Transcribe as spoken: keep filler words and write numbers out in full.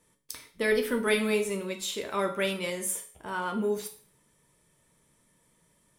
There are different brain waves in which our brain is uh, moves